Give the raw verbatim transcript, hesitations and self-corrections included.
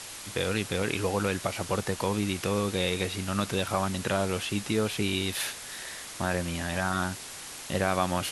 Peor y peor. Y luego lo del pasaporte COVID y todo, que, que si no, no te dejaban entrar a los sitios y... pff, madre mía, era, era, vamos,